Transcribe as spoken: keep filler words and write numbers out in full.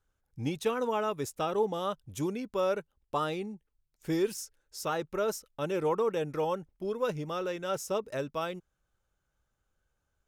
નીચાણવાળા વિસ્તારોમાં juniper, pine, ફિર્સ, Cyprus અને રોડોડેન્ડ્રોન પૂર્વ હિમાલયના સબએલ્પાઇન